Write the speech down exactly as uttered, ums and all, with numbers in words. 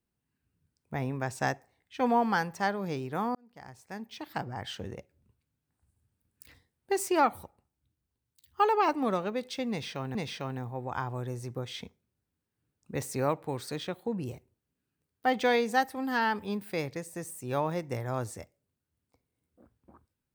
و این وسط شما منتر و حیران که اصلا چه خبر شده. بسیار خوب. حالا باید مراقب چه نشانه نشانه ها و عوارضی باشیم. بسیار پرسش خوبیه. و جایزتون هم این فهرست سیاه درازه.